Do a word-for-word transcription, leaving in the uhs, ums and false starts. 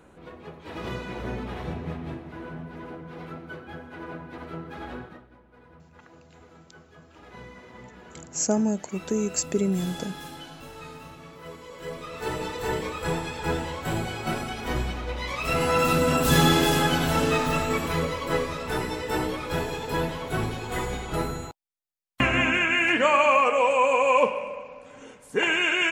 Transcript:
Самые крутые эксперименты.